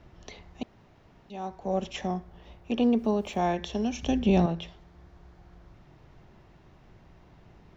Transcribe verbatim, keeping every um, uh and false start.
я корчу или не получается ну что делать